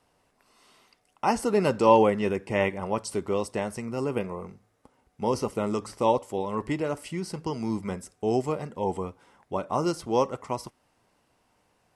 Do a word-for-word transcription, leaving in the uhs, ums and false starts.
I stood in a doorway near the keg and watched the girls dancing in the living room. Most of them looked thoughtful and repeated a few simple movements over and over, while others whirled across the